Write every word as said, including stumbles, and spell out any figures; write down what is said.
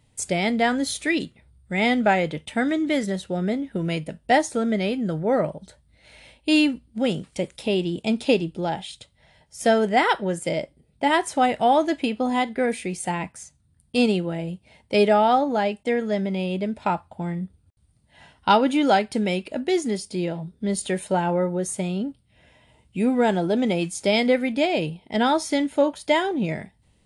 stand down the street, ran by a determined businesswoman who made the best lemonade in the world. He winked at Katy, and Katy blushed. So that was it. That's why all the people had grocery sacks. Anyway, they'd all like their lemonade and popcorn. "How would you like to make a business deal?" Mister Flower was saying. "You run a lemonade stand every day, and I'll send folks down here.